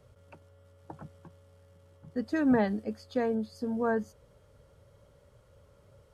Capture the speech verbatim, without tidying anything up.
The two men exchanged some words.